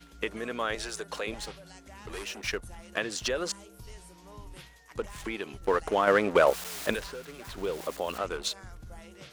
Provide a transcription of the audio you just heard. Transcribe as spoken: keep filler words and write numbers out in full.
It minimizes the claims of relationship and is jealous but freedom for acquiring wealth and asserting its will upon others.